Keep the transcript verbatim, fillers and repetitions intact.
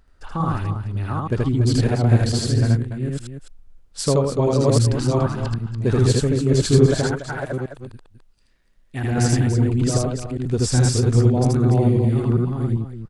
time now that he was to have medicine, if so it was time that his fate was to act advent. And the same way besides the sense of no longer being in your mind,